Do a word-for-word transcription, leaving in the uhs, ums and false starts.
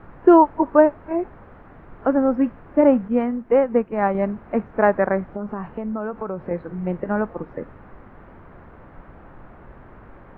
súper, o sea, no soy creyente de que hayan extraterrestres, o sea, es que no lo proceso, mi mente no lo procesa.